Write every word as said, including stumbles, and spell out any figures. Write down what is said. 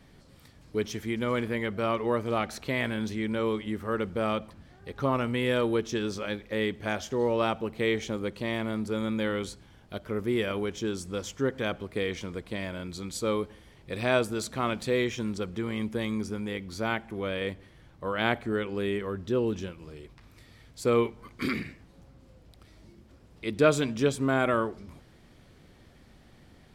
which if you know anything about Orthodox canons, you know you've heard about Economia, which is a, a pastoral application of the canons, and then there's Akrivia, which is the strict application of the canons. And so it has this connotations of doing things in the exact way, or accurately, or diligently. So it doesn't just matter